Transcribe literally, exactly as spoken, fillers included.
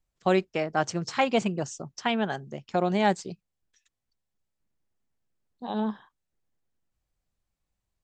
버릴게. 나 지금 차이게 생겼어. 차이면 안 돼. 결혼해야지. 아.